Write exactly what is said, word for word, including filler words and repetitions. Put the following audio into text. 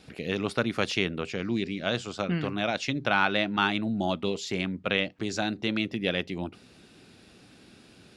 perché lo sta rifacendo, cioè lui ri- adesso sa- mm. tornerà centrale, ma in un modo sempre pesantemente dialettico.